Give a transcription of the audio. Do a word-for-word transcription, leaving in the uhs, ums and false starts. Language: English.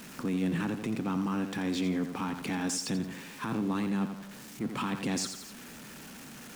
and how to think about monetizing your podcast and how to line up your podcast